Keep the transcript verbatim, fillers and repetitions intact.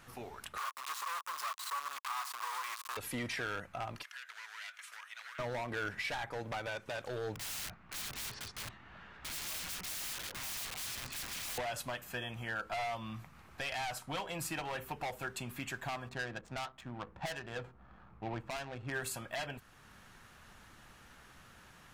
forward. It just opens up so many possibilities for the future um, compared to where we're at before. You know, we're no longer shackled by that, that old system. Class might fit in here. Um, they asked, will N C double A Football thirteen feature commentary that's not too repetitive? Will we finally hear some ebb and